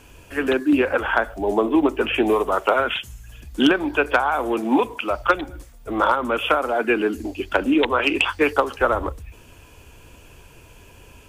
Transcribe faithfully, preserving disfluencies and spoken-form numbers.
الأغلبية الحاكمة ومنظومة ألفين وأربعة عشر لم تتعاون مطلقا مع مسار العدالة الانتقالية وما هي الحقيقة والكرامة.